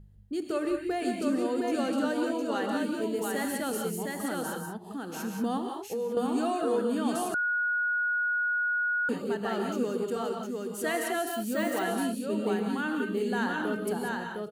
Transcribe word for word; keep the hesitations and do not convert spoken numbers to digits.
nítorí pé ìdíwọ̀n ojú ọjọ́ yóò wà ní ìpele Celsius mọ́kànlá ṣùgbọ́n oòrùn yóò ràn ní ọ̀sán. Ìyípadà ojú ọjọ́ Celsius yóò wà ní ìpele márùnléláàádọ́ta.